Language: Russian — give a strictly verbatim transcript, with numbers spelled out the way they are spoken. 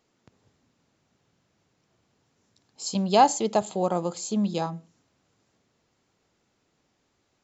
семья светофоровых семья